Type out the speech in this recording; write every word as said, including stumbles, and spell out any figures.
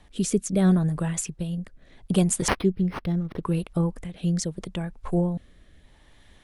She sits down on the grassy bank, against the stooping stem of the great oak that hangs over the dark pool.